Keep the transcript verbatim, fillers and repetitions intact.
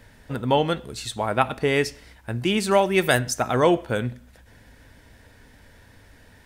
at the moment, which is why that appears. And these are all the events that are open